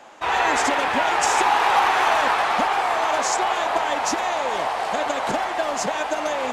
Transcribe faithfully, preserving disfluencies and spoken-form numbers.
Fires to the plate, side! Oh, what a slide by Jay! And the Cardinals have the lead.